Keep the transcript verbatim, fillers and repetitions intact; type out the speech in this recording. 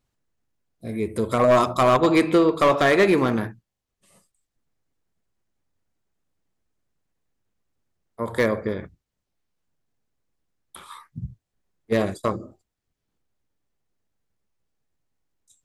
Kayak gitu. Kalau kalau aku gitu, kalau kayak gimana? Oke, oke. Ya, so.